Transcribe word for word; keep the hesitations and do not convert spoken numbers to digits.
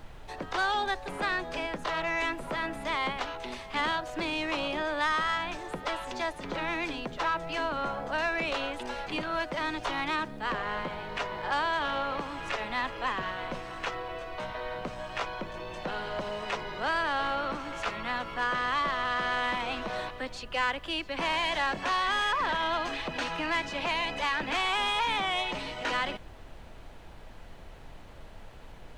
The glow that the sun gives right around sunset helps me realize this is just a journey. Drop your worries, you are gonna turn out fine. Oh, turn out fine. Oh, oh, turn out fine. But you gotta keep your head up. Oh, you can let your hair down. Hey, you gotta